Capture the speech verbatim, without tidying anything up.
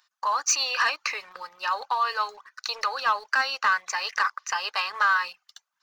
嗰次喺屯門友愛路見到有雞蛋仔格仔餅賣。